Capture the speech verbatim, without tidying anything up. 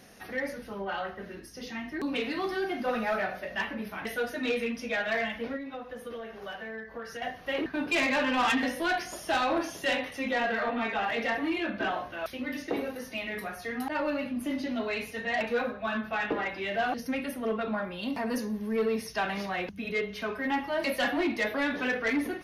which will allow like the boots to shine through. Ooh, maybe we'll do like a going out outfit. That could be fun. This looks amazing together, and I think we're gonna go with this little like leather corset thing. Okay, I got it on. This looks so sick together. Oh my god, I definitely need a belt though. I think we're just gonna go with the standard Western one. That way we can cinch in the waist a bit. I do have one final idea though, just to make this a little bit more me. I have this really stunning like beaded choker necklace. It's definitely different, but it brings the